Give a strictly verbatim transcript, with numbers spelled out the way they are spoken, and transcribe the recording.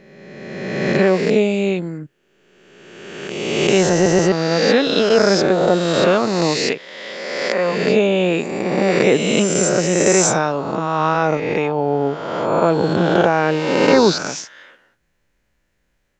Creo que respecto al museo, no sé. Creo que en que estás interesado, arte o, o algo cultural, ¿qué buscas?